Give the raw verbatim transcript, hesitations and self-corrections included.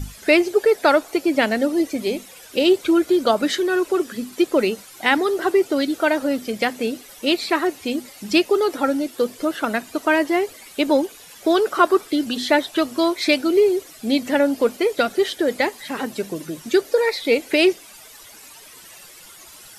ফেসবুকের তরফ থেকে জানানো হয়েছে যে এই টুলটি গবেষণার উপর ভিত্তি করে এমনভাবে তৈরি করা হয়েছে যাতে এর সাহায্যে যে কোনো ধরনের তথ্য শনাক্ত করা যায় এবং কোন খবরটি বিশ্বাসযোগ্য সেগুলি নির্ধারণ করতে যথেষ্ট এটা সাহায্য করবে। যুক্তরাষ্ট্রের ফেস